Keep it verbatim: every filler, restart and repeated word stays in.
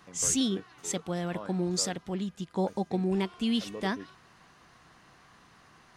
sí se puede ver como un ser político o como un activista,